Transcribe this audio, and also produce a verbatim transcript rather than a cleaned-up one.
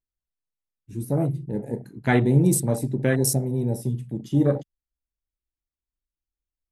Justamente, é, é- cai bem nisso, mas se tu pega essa menina assim, tipo, tira,